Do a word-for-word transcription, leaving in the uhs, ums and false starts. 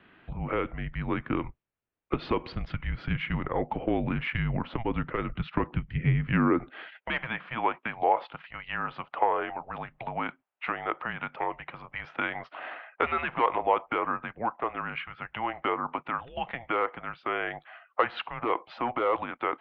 who had maybe like a, a substance abuse issue, an alcohol issue, or some other kind of destructive behavior, and maybe they feel like they lost a few years of time or really blew it during that period of time because of these things. And then they've gotten a lot better, they've worked on their issues, they're doing better, but they're looking back and they're saying, I screwed up so badly at that